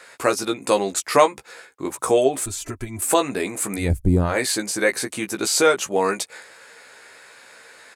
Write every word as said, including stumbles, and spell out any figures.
President Donald Trump, who have called for stripping funding from the F B I since it executed a search warrant